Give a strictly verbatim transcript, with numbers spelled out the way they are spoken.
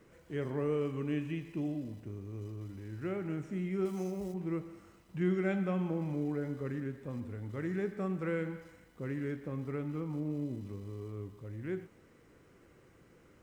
Et revenez-y toutes, les jeunes filles moudres, du grain dans mon moulin, car il est en train, car il est en train, car il est en train de moudre, car il est